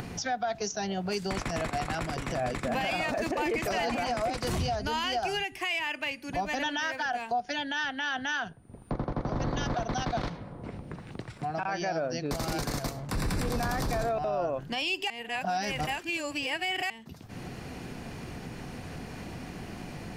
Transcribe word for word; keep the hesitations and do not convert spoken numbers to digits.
मैं पाकिस्तानी हूँ भाई, दोस्त मेरा बहना मत भाई, आप तो पाकिस्तानी है। जल्दी आ जल्दी आ। क्यों रखा है यार भाई तूने? कॉफी ना कर, कॉफी ना ना ना ना कॉफी ना कर ना कर ना करो देखो ना करो नहीं क्या रख रख ही हो भी है मेरा।